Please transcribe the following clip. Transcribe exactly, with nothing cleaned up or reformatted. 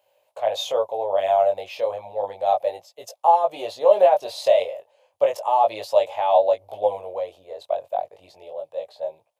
kind of circle around, and they show him warming up, and it's it's obvious. You don't even have to say it, but it's obvious like how like blown away he is by the fact that he's in the Olympics, and